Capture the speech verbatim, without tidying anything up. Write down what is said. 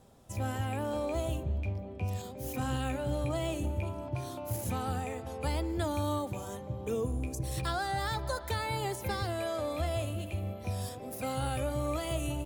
Far away, far away, far when no one knows. Our love could carry us far away, far away.